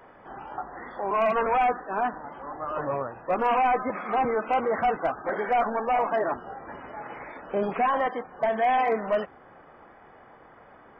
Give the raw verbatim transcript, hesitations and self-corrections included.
ومن واجب ها وما واجب من يصلي خلفه. وجزاكم الله خيرا. إن كانت التمائم وال